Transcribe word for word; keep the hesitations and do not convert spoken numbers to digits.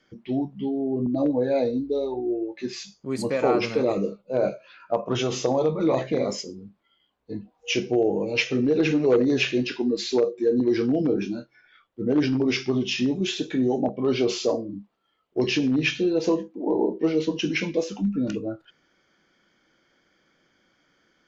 tudo não é ainda o que se, o esperado, foi, o esperado. Né? É, a projeção era melhor que essa. Né? E, tipo, as primeiras melhorias que a gente começou a ter a nível de números, né? Primeiros números positivos, se criou uma projeção otimista e essa projeção otimista não está se cumprindo. Né?